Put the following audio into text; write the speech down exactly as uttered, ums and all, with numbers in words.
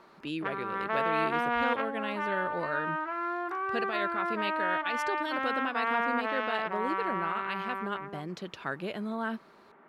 B regularly, whether you use a pill organizer or put it by your coffee maker. I still plan to put them by my coffee maker, but believe it or not, I have not been to Target in the last